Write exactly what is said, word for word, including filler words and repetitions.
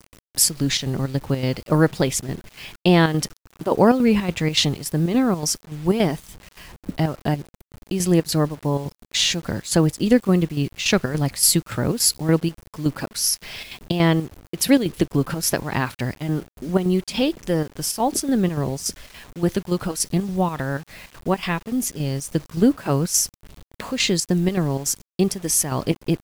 solution or liquid or replacement. And the oral rehydration is the minerals with an easily absorbable sugar. So it's either going to be sugar like sucrose or it'll be glucose. And it's really the glucose that we're after. And when you take the, the salts and the minerals with the glucose in water, what happens is the glucose pushes the minerals into the cell. It, it